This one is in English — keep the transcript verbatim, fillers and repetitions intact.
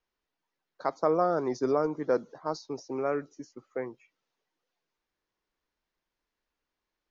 Catalan is a language that has some similarities to French.